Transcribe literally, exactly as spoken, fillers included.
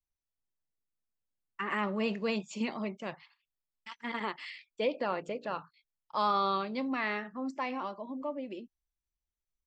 À à, quên quên xin ôi trời. À, chết rồi chết rồi. Ờ, nhưng mà homestay họ cũng không có view biển.